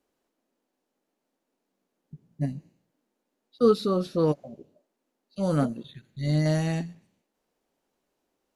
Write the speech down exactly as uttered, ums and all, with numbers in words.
ね。そうそうそう。そうなんですよね。